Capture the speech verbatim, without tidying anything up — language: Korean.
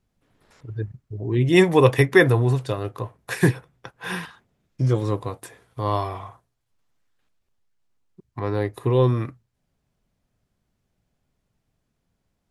근데 뭐 외계인보다 백 배는 더 무섭지 않을까? 진짜 무서울 것 같아. 아, 만약에 그런,